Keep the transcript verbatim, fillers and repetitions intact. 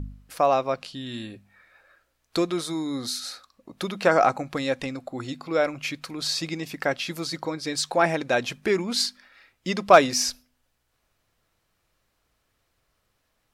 falava que todos os... tudo que a, a companhia tem no currículo eram títulos significativos e condizentes com a realidade de Perus e do país.